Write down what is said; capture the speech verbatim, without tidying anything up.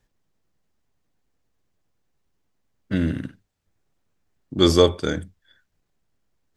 امم. بالظبط، أيوة.